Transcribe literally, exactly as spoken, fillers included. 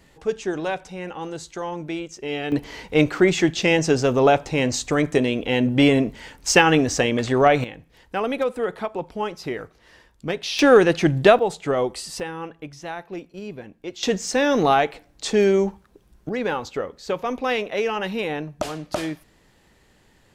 Put your left hand on the strong beats and increase your chances of the left hand strengthening and being sounding the same as your right hand. Now let me go through a couple of points here. Make sure that your double strokes sound exactly even. It should sound like two rebound strokes. So if I'm playing eight on a hand, one, two,